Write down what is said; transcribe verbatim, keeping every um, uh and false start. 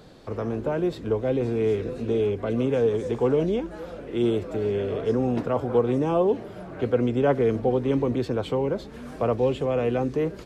Departamentales, locales de, de Palmira, de, de Colonia, este, en un trabajo coordinado que permitirá que en poco tiempo empiecen las obras para poder llevar adelante